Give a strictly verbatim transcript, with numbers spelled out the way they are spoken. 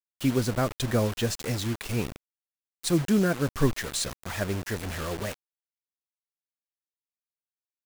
He was about to go just as you came, so do not reproach yourself for having driven her away.